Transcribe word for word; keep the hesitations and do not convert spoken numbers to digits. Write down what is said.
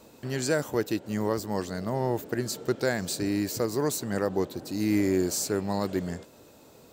Нельзя охватить невозможное, но, в принципе, пытаемся и со взрослыми работать, и с молодыми.